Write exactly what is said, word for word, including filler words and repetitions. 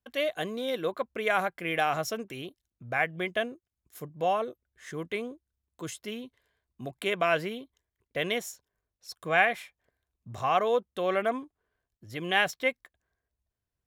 भारते अन्ये लोकप्रियाः क्रीडाः सन्ति ब्याड्मिण्टन्, फुट्बाल्, शूटिङ्ग्, कुस्ती, मुक्केबाजी, टेनिस्, स्क्वाश्, भारोत्तोलनम्, जिम्नास्टिक्